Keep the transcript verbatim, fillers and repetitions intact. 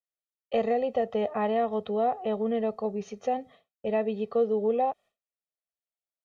Errealitate areagotua eguneroko bizitzan erabiliko dugula.